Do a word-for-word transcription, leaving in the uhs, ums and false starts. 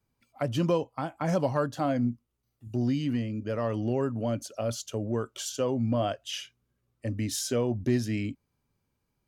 I, Jimbo, I, I have a hard time believing that our Lord wants us to work so much and be so busy